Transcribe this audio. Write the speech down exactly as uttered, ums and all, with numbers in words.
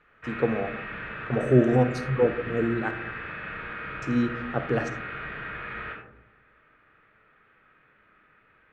Así como como jugoso, como el así aplas